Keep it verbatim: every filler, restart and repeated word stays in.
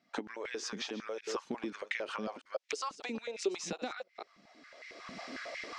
קבלו עסק שהם לא יצטרכו להתווכח עליו. בסוף פינגווין זו מסעדה.